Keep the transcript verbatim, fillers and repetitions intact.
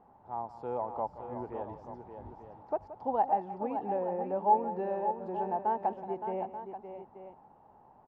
rend ça encore plus réaliste. Toi, tu te trouves à jouer le, le rôle de, de Jonathan quand il était